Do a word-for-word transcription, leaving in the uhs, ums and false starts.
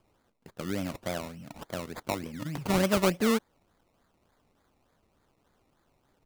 está bien o está, o está estable, ¿no? Correcto, pues tú